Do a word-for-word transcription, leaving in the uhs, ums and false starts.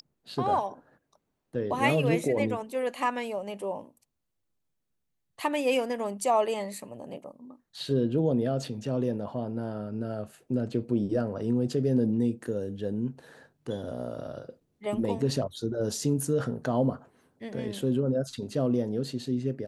是的，哦，对。我还然后以为是如果你那种，就是他们有那种，他们也有那种教练什么的那种的吗？是，如果你要请教练的话，那那那就不一样了，因为这边的那个人的每个人工，小时的薪资很高嘛。对，所嗯嗯以如果你要请教练，尤其是一些比较